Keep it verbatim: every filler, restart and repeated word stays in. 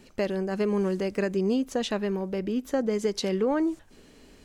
pe rând. Avem unul de grădiniță și avem o bebiță de zece luni.